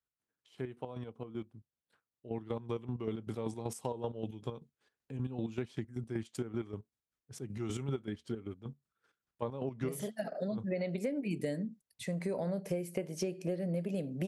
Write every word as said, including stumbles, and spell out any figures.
Şey falan yapabilirdim. Organlarım böyle biraz daha sağlam olduğundan emin olacak şekilde değiştirebilirdim. Mesela gözümü de değiştirebilirdim. Bana o göz... Mesela ona güvenebilir miydin? Çünkü onu test edecekleri ne bileyim bir